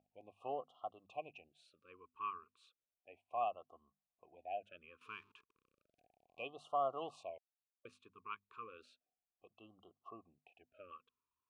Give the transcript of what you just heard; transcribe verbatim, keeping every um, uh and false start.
When the fort had intelligence that they were pirates, they fired at them, but without any effect. Davis fired also, hoisted the black colours, but deemed it prudent to depart.